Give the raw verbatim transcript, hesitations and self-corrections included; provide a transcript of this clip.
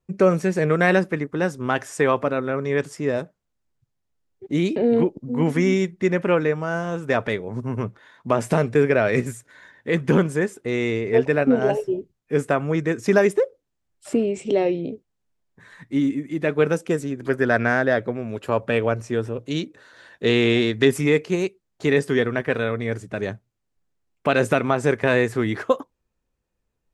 Entonces, en una de las películas, Max se va para la universidad y Gu- Mm, Goofy tiene problemas de apego, bastantes graves. Entonces, eh, él de la me nada la es- vi. está muy... de- ¿Sí la viste? Sí, sí la vi. Y, y te acuerdas que sí, pues de la nada le da como mucho apego ansioso y eh, decide que quiere estudiar una carrera universitaria para estar más cerca de su hijo.